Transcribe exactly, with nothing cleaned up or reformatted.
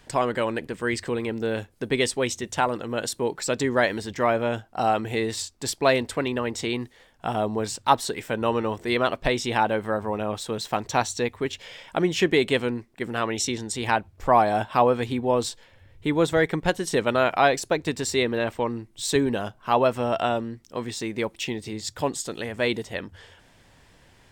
time ago on Nick De Vries calling him the, the biggest wasted talent of motorsport, because I do rate him as a driver. Um, his display in twenty nineteen um, was absolutely phenomenal. The amount of pace he had over everyone else was fantastic, which, I mean, should be a given, given how many seasons he had prior. However, he was he was very competitive, and I, I expected to see him in F one sooner. However, um, obviously the opportunities constantly evaded him.